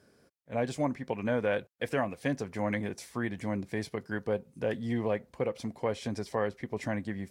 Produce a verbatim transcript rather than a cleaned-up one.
And I just wanted people to know that if they're on the fence of joining, it's free to join the Facebook group, but that you like put up some questions as far as people trying to give you